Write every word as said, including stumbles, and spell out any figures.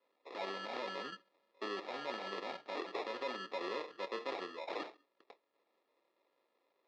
Raonadament, utilitzant de manera que el desordre interior de tota la vida.